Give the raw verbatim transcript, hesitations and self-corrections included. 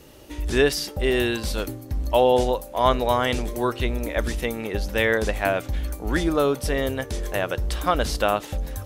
This is all online working, everything is there. They have reloads in, they have a ton of stuff.